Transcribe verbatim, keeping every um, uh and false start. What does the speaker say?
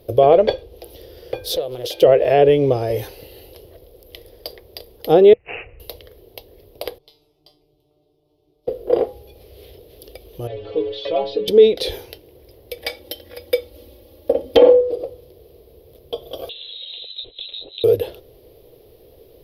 the bottom. So I'm going to start adding my onion. My cooked sausage meat. Good.